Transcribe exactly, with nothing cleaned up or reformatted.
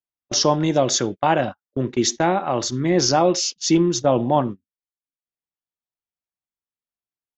el somni del seu pare: conquistar els més alts cims del món.